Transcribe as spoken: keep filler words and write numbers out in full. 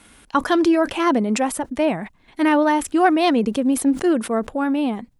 I'll come to your cabin and dress up there, and I will ask your mammy to give me some food for a poor man.